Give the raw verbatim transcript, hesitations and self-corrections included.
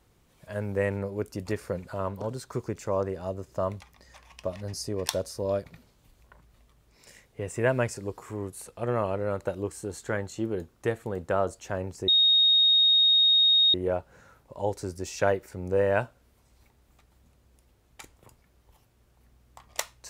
And then with your different, um, I'll just quickly try the other thumb button and see what that's like. Yeah, see, that makes it look, I don't know, I don't know if that looks so strange to you, but it definitely does change the, the uh, alters the shape from there